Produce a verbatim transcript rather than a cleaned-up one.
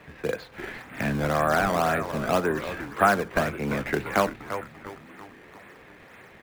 this, and that our allies and others, private banking interests, help